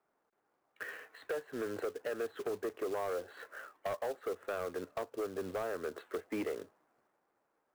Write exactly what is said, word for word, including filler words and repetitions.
Specimens of Emys orbicularis are also found in upland environments for feeding.